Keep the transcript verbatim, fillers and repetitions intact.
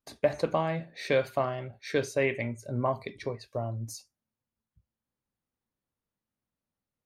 to Better Buy, Sure-Fine, Sure Savings and Market Choice brands.